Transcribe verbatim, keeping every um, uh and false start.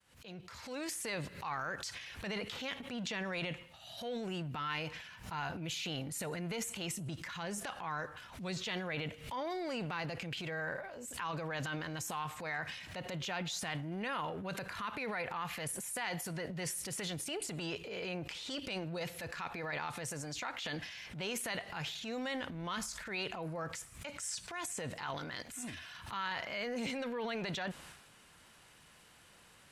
inclusive art, but that it can't be generated wholly by uh, machine. So in this case, because the art was generated only by the computer's algorithm and the software, that the judge said no. What the Copyright Office said, so that this decision seems to be in keeping with the Copyright Office's instruction, they said a human must create a work's expressive elements. Hmm. Uh, in, in the ruling, the judge